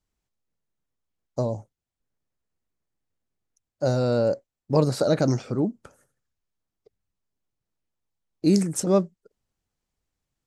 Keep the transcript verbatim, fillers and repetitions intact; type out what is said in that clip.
اه. آه، برضه اسالك عن الحروب. ايه السبب؟